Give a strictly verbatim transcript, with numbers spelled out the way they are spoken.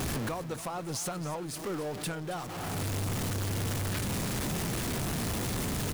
God the Father, Son, and Holy Spirit all turned out.